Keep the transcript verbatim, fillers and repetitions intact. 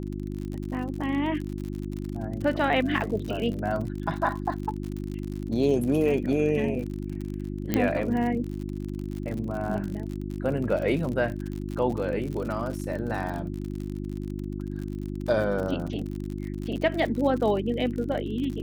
Sao ta? Hai, Thôi cho em hạ gục chị đi. năm. Yeah yeah yeah. Giờ em hai. em uh, có nên gợi ý không ta? Câu gợi ý của nó sẽ là uh... chị, chị chị chấp nhận thua rồi nhưng em cứ gợi ý đi chị.